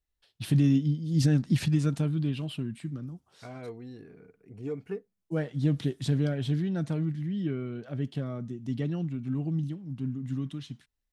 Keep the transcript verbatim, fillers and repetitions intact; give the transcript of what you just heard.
Il fait des, il, il- il fait des interviews des gens sur YouTube maintenant. Ah oui, euh, Guillaume Play? Ouais, Guillaume Play. J'avais, j'ai vu une interview de lui euh, avec un, des, des gagnants de, de l'euro million ou de, l- du loto, je sais plus.